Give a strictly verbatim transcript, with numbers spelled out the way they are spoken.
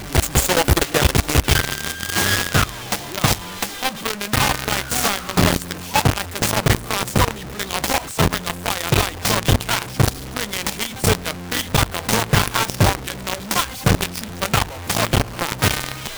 With some soft with them again. Yeah, I'm burning up like Simon Weston. Hot like a zombie flash. Stony bling, I drop some ring of fire like Johnny Cash. Bringing heat to the beat like a block of hash. Rock, you know, match to the truth and I'm a product crack.